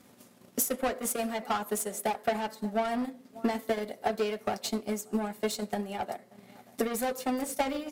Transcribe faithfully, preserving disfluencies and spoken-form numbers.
support the same hypothesis that perhaps one method of data collection is more efficient than the other. The results from this study